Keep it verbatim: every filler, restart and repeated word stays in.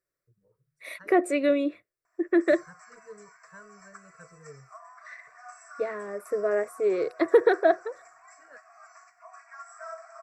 はい。勝ち組。勝ち組、完全に勝ち組です。いや、素晴らしい。